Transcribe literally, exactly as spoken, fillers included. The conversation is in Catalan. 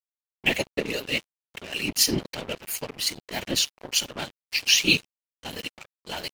En aquest període realitzen notables reformes internes, conservant, això sí, la de